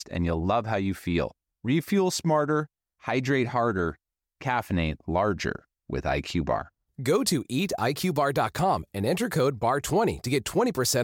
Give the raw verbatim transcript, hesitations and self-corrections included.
and you'll love how you feel. Refuel smarter, hydrate harder, caffeinate larger with I Q Bar. Go to eat I Q bar dot com and enter code bar twenty to get twenty percent